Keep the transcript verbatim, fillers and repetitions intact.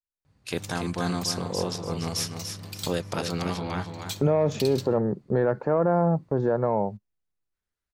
qué tan buenos sos o no sos. O de paso no lo jugás. No, sí, pero mira que ahora pues ya no.